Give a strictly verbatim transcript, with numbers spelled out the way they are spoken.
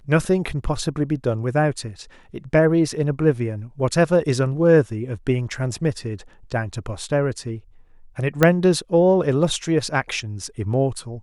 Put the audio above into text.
Nothing can possibly be done without it. It buries in oblivion whatever is unworthy of being transmitted down to posterity, and it renders all illustrious actions immortal.